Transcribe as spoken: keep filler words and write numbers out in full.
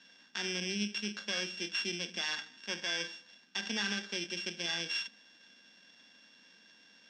and the need to close the achievement gap for both economically disadvantaged